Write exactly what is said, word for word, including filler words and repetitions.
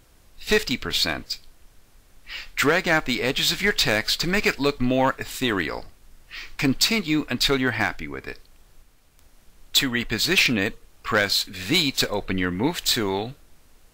fifty percent. Drag out the edges of your text to make it look more ethereal. Continue until you're happy with it. To reposition it, press V to open your Move tool,